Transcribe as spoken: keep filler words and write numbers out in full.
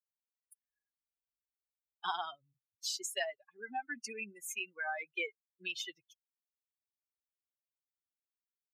Um, she said, I remember doing the scene where I get Misha to